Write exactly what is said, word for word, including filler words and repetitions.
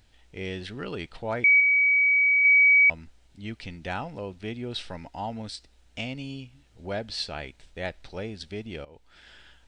is really quite um, you can download videos from almost any website that plays video.